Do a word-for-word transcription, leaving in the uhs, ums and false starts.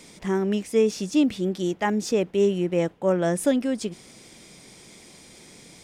唐密斯习近平及担谢别于美国的选举